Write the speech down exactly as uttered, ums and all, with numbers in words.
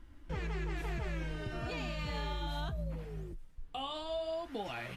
Yeah! Oh boy.